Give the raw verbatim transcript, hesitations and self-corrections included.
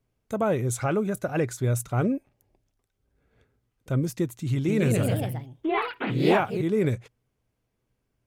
dabei ist. Hallo, hier ist der Alex. Wer ist dran? Da müsste jetzt die Helene, Helene sein. sein. Ja. ja, Helene.